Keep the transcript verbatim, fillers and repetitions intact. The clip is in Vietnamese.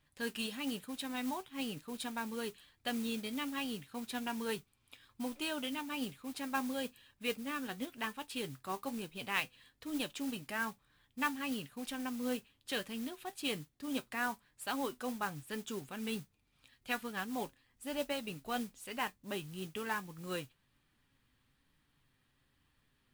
thời kỳ hai nghìn không trăm hai mươi mốt đến hai nghìn không trăm ba mươi, tầm nhìn đến năm hai nghìn không trăm năm mươi. Mục tiêu đến năm hai nghìn không trăm ba mươi, Việt Nam là nước đang phát triển, có công nghiệp hiện đại, thu nhập trung bình cao. Năm hai nghìn không trăm năm mươi, trở thành nước phát triển, thu nhập cao, xã hội công bằng, dân chủ, văn minh. Theo phương án một, giê đê pê bình quân sẽ đạt bảy nghìn đô la một người.